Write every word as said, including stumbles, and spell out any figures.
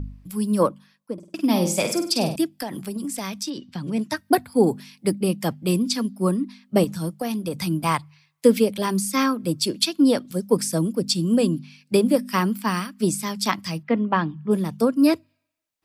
Vui nhộn, quyển sách này sẽ giúp trẻ tiếp cận với những giá trị và nguyên tắc bất hủ được đề cập đến trong cuốn bảy thói quen để thành đạt, từ việc làm sao để chịu trách nhiệm với cuộc sống của chính mình đến việc khám phá vì sao trạng thái cân bằng luôn là tốt nhất.